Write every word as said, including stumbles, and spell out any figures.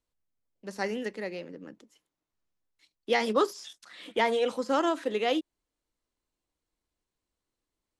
بس عايزين نذاكرها جامد المادة دي. يعني بُص، يعني الخسارة في اللي جاي